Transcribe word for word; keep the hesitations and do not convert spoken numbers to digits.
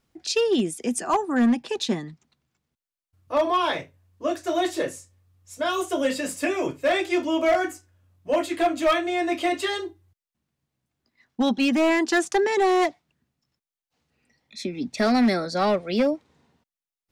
Geez, it's over in the kitchen. Oh my! Looks delicious! Smells delicious too! Thank you, Bluebirds! Won't you come join me in the kitchen? We'll be there in just a minute. Should we tell them it was all real?